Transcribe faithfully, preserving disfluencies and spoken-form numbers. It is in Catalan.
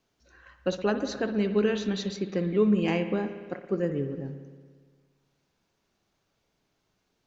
Les plantes carnívores necessiten llum i aigua per poder viure.